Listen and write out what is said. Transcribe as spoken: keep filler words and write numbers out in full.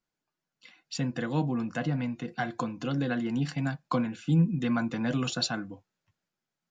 Se entregó voluntariamente al control del alienígena con el fin de mantenerlos a salvo.